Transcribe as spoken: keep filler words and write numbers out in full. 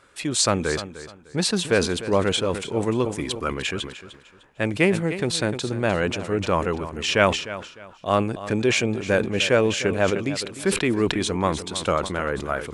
few Sundays, Missus Vezzis brought herself to overlook these blemishes, and gave her consent to the marriage of her daughter with Michel, on condition that Michel should have at least fifty rupees a month to start married life